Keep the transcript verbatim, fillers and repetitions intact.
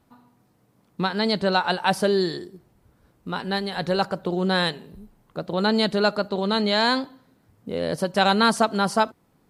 maknanya adalah al-asal, maknanya adalah keturunan. Keturunannya adalah keturunan yang ya, secara nasab-nasab